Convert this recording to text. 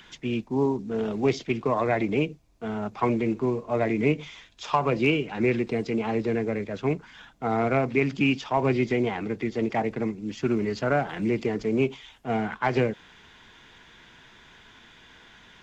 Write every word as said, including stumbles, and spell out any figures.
को वेस्टफिल्डको अगाडि नै फाउन्टेनको अगाडि नै छ बजे हामीहरूले त्यहाँ चाहिँ आयोजना गरेका छौँ र बेलुकी छ बजे चाहिँ हाम्रो त्यो चाहिँ कार्यक्रम सुरु हुनेछ र हामीले त्यहाँ चाहिँ आज